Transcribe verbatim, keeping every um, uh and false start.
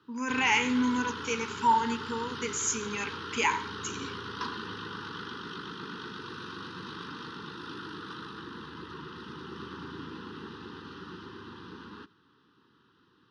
Vorrei il numero telefonico del signor Piatti.